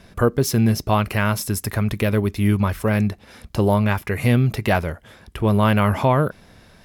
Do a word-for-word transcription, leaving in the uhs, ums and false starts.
Purpose in this podcast is to come together with you, my friend, to long after Him together, to align our heart